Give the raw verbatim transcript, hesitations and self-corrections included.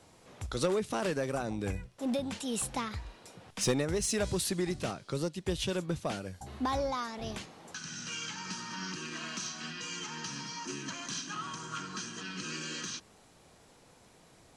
Cosa vuoi fare da grande? Il dentista. Se ne avessi la possibilità, cosa ti piacerebbe fare? Ballare.